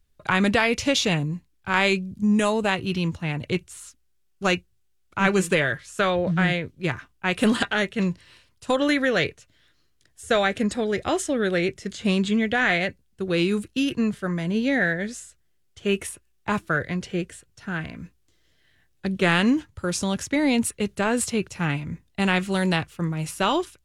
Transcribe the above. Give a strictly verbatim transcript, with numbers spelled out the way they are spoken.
I'm a dietitian. I know that eating plan. It's like mm-hmm. I was there. So mm-hmm. I, yeah, I can, I can totally relate. So I can totally also relate to changing your diet. The way you've eaten for many years takes effort and takes time. Again, personal experience, it does take time. And I've learned that from myself